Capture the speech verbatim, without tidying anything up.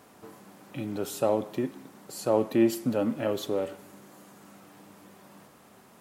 in the south southeast than elsewhere.